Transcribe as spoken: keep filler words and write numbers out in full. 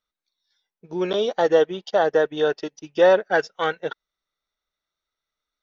گونه‌ای ادبی که ادبیات دیگر از آن